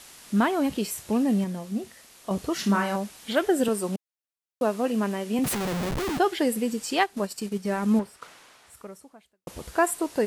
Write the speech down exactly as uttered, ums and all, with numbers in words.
Mają jakiś wspólny mianownik? Otóż mają. Żeby zrozumieć, że siła woli ma najwięcej reguł, dobrze jest wiedzieć, jak właściwie działa mózg. Skoro słuchasz tego podcastu, to